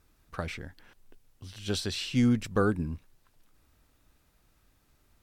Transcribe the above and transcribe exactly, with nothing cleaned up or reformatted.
pressure. It's just this huge burden.